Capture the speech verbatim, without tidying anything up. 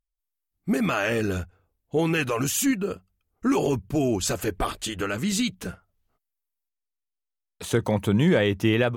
« Mais Maël, on est dans le sud. Le repos, ça fait partie de la visite. » Ce contenu a été élaboré